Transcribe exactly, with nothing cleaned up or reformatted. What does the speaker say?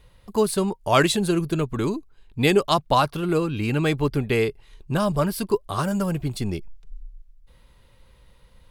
Cinema కోసం audition జరుగుతున్నప్పుడు నేను ఆ పాత్రలో లీనమైపోతుంటే నా మనసుకు ఆనందమనిపించింది.